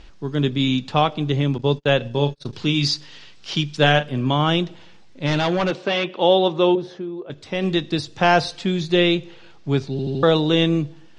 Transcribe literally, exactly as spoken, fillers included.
We're going to be talking to him about that book, so please keep that in mind. And I want to thank all of those who attended this past Tuesday with Laura Lynn